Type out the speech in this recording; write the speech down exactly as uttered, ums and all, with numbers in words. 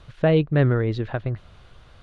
vague memories of having